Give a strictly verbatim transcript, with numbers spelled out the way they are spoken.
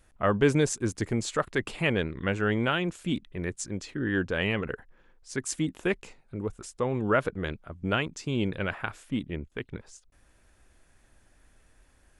Our business is to construct a cannon measuring nine feet in its interior diameter, six feet thick, and with a stone revetment of nineteen and a half feet in thickness.